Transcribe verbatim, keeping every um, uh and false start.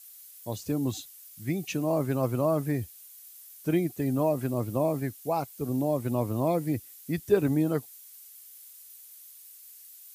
Nós temos vinte e nove noventa e nove, trinta e nove noventa e nove, quarenta e nove noventa e nove e termina